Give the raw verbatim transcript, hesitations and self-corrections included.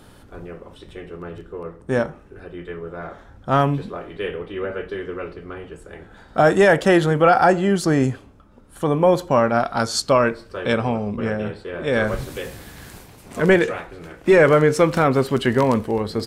And you're obviously tuned to a major chord. Yeah. How do you deal with that? Um, Just like you did, or do you ever do the relative major thing? Uh, yeah, occasionally, but I, I usually, for the most part, I, I start Stay at home. Yeah, is, yeah. yeah. So a bit I mean, track, isn't it? Yeah, but I mean, sometimes that's what you're going for. So